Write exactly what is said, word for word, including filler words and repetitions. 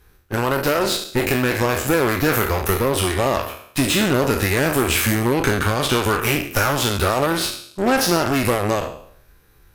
And when it does, it can make life very difficult for those we love. Did you know that the average funeral can cost over eight thousand dollars? Let's not leave our loved